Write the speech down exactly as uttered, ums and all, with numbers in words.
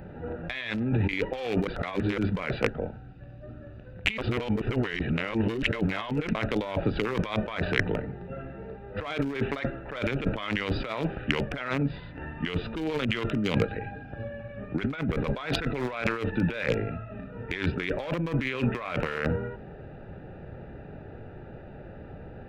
And he always rides his bicycle. He's along with the regional technical officer about bicycling. Try to reflect credit upon yourself, your parents, your school, and your community. Remember, the bicycle rider of today is the automobile driver